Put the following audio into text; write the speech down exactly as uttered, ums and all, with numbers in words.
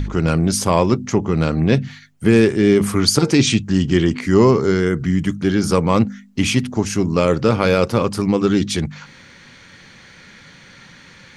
Çok önemli, sağlık çok önemli ve e, fırsat eşitliği gerekiyor e, büyüdükleri zaman eşit koşullarda hayata atılmaları için.